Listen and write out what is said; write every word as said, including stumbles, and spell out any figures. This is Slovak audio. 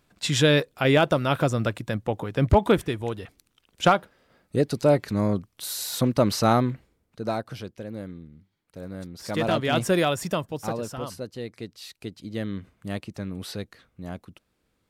Čiže aj ja tam nachádzam taký ten pokoj. Ten pokoj v tej vode. Však? Je to tak, no som tam sám, teda akože trénujem, trénujem s kamarátmi. Ste tam viacerí, ale si tam v podstate ale sám. Ale v podstate, keď, keď idem nejaký ten úsek, nejakú